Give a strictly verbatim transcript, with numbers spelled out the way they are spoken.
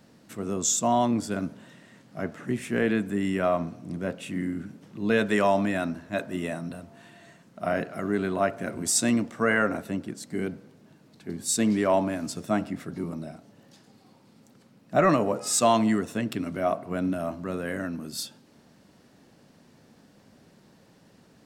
for those songs, and I appreciated the um, that you led the Amen at the end. And I, I really like that. We sing a prayer, and I think it's good to sing the Amen, so thank you for doing that. I don't know what song you were thinking about when uh, Brother Aaron was